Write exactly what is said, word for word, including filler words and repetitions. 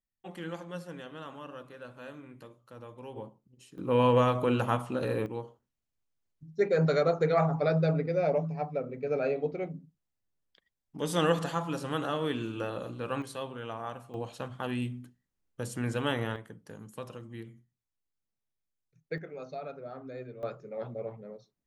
ممكن الواحد مثلا يعملها مرة كده، فاهم انت، كتجربة، مش اللي هو بقى كل حفلة يروح. تفتكر انت جربت جو الحفلات ده قبل كده؟ رحت حفله قبل كده لاي مطرب؟ بص انا رحت حفلة زمان قوي ل- لرامي صبري لو عارفه، وحسام حبيب، بس من زمان يعني، كانت من فترة كبيرة. تفتكر الاسعار هتبقى عامله ايه دلوقتي لو احنا رحنا مثلا؟